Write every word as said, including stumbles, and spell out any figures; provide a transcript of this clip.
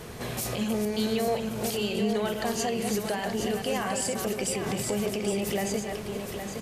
Es un niño que no alcanza a disfrutar lo que hace porque sí, después de que tiene clases